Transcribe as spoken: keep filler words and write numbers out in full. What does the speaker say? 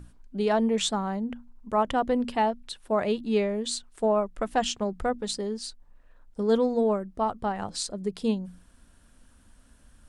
the undersigned, brought up and kept for eight years for professional purposes, the little lord bought by us of the king.